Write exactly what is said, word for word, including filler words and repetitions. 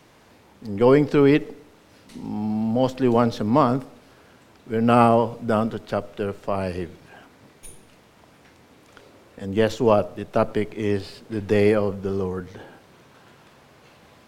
Going through it mostly once a month, we're now down to chapter five. And guess what? The topic is the day of the Lord.